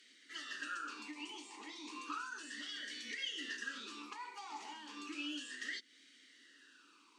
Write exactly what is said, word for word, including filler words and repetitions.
Green. Green. Oh, green. Green. Purple. Green.